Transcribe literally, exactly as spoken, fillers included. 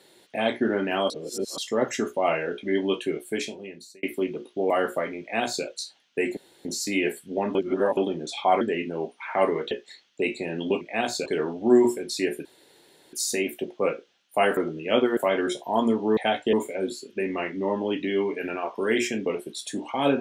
accurate analysis of structure fire to be able to efficiently and safely deploy firefighting assets. They can see if one building is hotter, they know how to attack. They can look at assets, at a roof, and see if it's safe to put fire than the other fighters on the roof, attack the roof as they might normally do in an operation, but if it's too hot